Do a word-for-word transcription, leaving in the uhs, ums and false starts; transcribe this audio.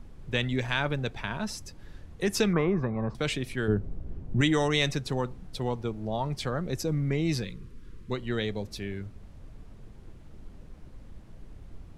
than you have in the past, it's amazing. And especially if you're reoriented toward toward the long term, it's amazing what you're able to